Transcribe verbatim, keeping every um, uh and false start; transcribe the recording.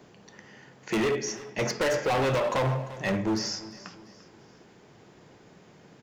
Philips, Xpress Flower dot com and Boost.